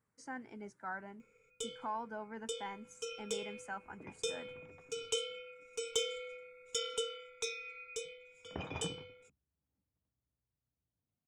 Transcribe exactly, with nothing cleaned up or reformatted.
Son in his garden, he called over the fence and made himself understood.